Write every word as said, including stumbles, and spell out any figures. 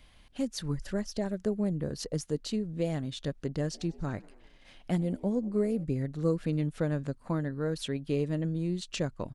Heads were thrust out of the windows as the two vanished up the dusty pike, and an old graybeard loafing in front of the corner grocery gave an amused chuckle.